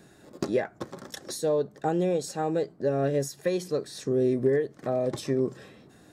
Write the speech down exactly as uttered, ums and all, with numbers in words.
yeah. So under his helmet, uh, his face looks really weird. Uh, to